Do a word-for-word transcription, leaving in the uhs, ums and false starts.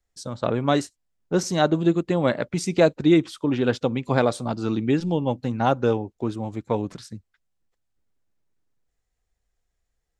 sabe? Mas, assim, a dúvida que eu tenho é, a psiquiatria e psicologia, elas estão bem correlacionadas ali mesmo ou não tem nada ou coisa uma a ver com a outra, assim?